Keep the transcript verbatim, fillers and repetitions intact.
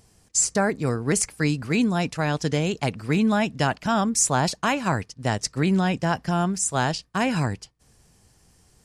Start your risk-free Greenlight trial today at greenlight.com slash iHeart. That's greenlight.com slash iHeart.